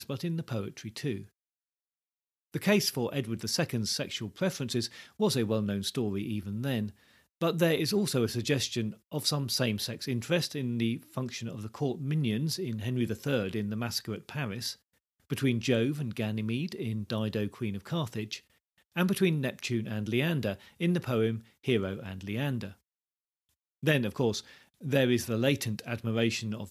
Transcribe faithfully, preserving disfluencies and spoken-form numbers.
but in the poetry too. The case for Edward the Second's sexual preferences was a well-known story even then, but there is also a suggestion of some same-sex interest in the function of the court minions in Henry the Third in The Massacre at Paris, between Jove and Ganymede in Dido, Queen of Carthage, and between Neptune and Leander in the poem Hero and Leander. Then, of course, there is the latent admiration of